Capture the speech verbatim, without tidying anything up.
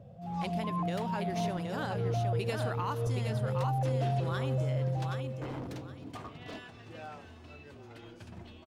and kind of know how you're showing up, you're showing because up. we're often because we're often blinded, blinded.